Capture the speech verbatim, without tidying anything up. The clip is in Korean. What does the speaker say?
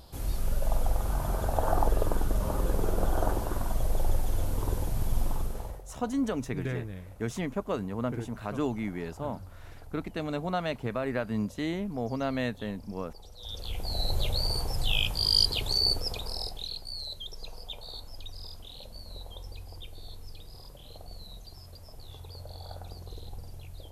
서진 정책을 이제 열심히 폈거든요. 호남 표심 그렇죠. 가져오기 위해서. 음. 그렇기 때문에 호남의 개발이라든지 뭐 호남의 뭐